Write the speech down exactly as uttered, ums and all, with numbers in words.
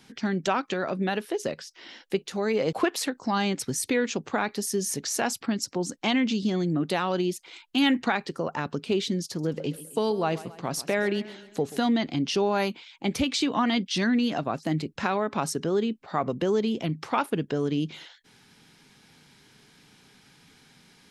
turned doctor of metaphysics. Victoria equips her clients with spiritual practices, success principles, energy healing modalities, and practical applications to live a full life of prosperity, fulfillment, and joy, and takes you on a journey of authentic power, possibility, probability, and profitability